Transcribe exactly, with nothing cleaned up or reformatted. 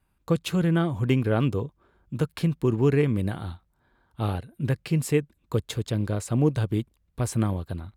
ᱠᱚᱪᱪᱷᱚ ᱨᱮᱱᱟᱜ ᱦᱩᱰᱤᱧ ᱨᱟᱱ ᱫᱚ ᱫᱚᱠᱠᱷᱤᱱᱼᱯᱩᱨᱵᱚ ᱨᱮ ᱢᱮᱱᱟᱜᱼᱟ ᱟᱨ ᱫᱚᱠᱠᱷᱤᱱ ᱥᱮᱫ ᱠᱚᱪᱪᱷᱚ ᱪᱟᱸᱜᱟ ᱥᱟᱹᱢᱩᱫ ᱦᱟᱹᱵᱤᱡ ᱯᱟᱥᱱᱟᱣ ᱟᱠᱟᱱᱟ ᱾